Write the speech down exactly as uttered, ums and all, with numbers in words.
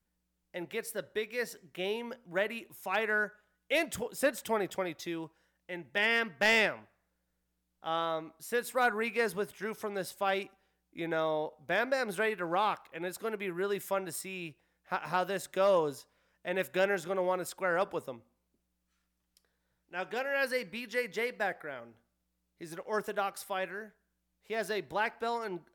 and gets the biggest game-ready fighter in tw- since twenty twenty-two, and bam, bam. Um, since Rodriguez withdrew from this fight, you know, Bam Bam's ready to rock, and it's going to be really fun to see how, how this goes and if Gunner's going to want to square up with him. Now, Gunner has a B J J background. He's an orthodox fighter. He has a black belt in